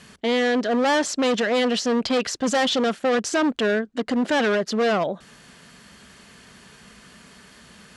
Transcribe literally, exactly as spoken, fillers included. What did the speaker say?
and unless Major Anderson takes possession of Fort Sumter, the Confederates will.